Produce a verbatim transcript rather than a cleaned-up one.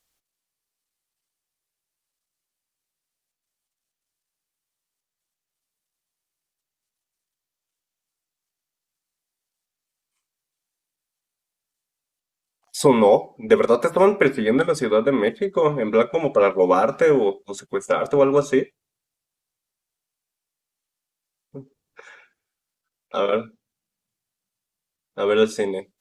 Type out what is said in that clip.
Sonó, ¿de verdad te estaban persiguiendo en la Ciudad de México? ¿En plan como para robarte o, o secuestrarte o algo así? A ver, a ver el cine.